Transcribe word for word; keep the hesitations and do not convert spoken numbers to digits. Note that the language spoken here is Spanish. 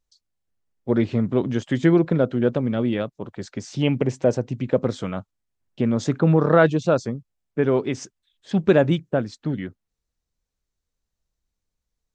Por ejemplo, yo estoy seguro que en la tuya también había, porque es que siempre está esa típica persona que no sé cómo rayos hacen, pero es súper adicta al estudio.